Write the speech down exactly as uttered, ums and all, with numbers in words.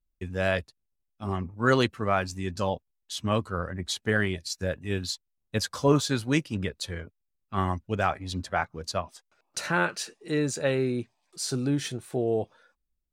that um, really provides the adult smoker an experience that is as close as we can get to um, without using tobacco itself. T A T is a solution for